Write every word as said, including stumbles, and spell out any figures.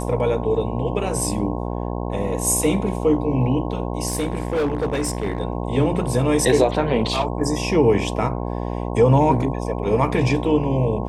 trabalhadora no Brasil é, sempre foi com luta e sempre foi a luta da esquerda. E eu não estou dizendo a esquerda Exatamente. que existe hoje, tá? Eu não, por exemplo, eu não acredito no,